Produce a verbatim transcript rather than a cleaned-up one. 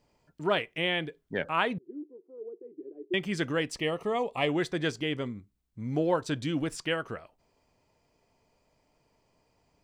Right. And yeah. I do prefer what they did. I think he's a great Scarecrow. I wish they just gave him more to do with Scarecrow.